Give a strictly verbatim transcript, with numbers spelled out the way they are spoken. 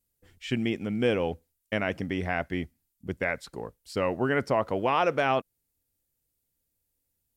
should meet in the middle, and I can be happy with that score. So we're going to talk a lot about